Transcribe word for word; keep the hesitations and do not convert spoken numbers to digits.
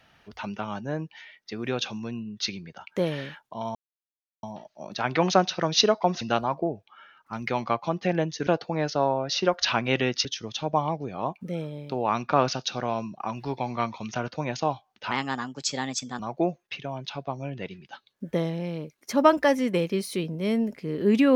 담당하는 이제 의료 전문직입니다. 네. 어, 어, 어, 이제 안경산처럼 시력 검사 진단하고 안경과 컨택 렌즈를 통해서 시력 장애를 주로 처방하고요. 네. 또 안과 의사처럼 안구 건강 검사를 통해서 다양한 안구 질환을 진단하고 필요한 처방을 내립니다. 네. 처방까지 내릴 수 있는 그 의료